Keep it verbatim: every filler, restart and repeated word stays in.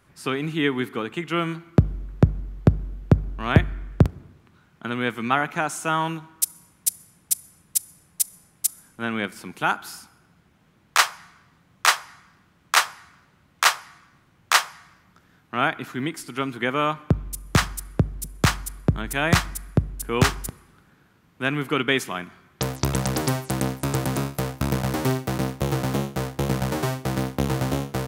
So in here, we've got a kick drum, right? And then we have a maracas sound. And then we have some claps. Right? If we mix the drum together, okay, cool. Then we've got a bass line.